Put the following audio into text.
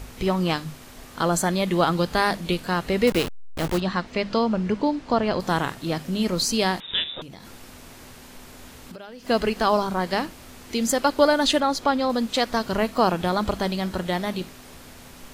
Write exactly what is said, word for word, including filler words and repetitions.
Pyongyang. Alasannya dua anggota D K P B B yang punya hak veto mendukung Korea Utara, yakni Rusia dan China. Beralih ke berita olahraga, tim sepak bola nasional Spanyol mencetak rekor dalam pertandingan perdana di